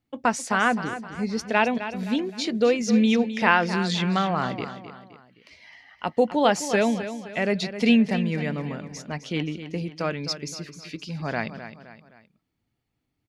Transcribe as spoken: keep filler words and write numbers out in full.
No passado, registraram vinte e dois mil casos de malária. A população era de trinta mil Yanomamis, naquele território em específico que fica em Roraima.